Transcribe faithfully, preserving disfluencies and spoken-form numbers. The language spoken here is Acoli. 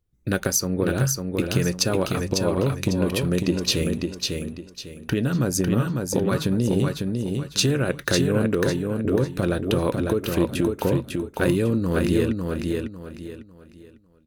nakasongola i kine cawa aboro ki nucu me odiechieng. Twina mazima owacho ni Gerard Kayondo wuod Palato Godfrey Juko ayew noliel.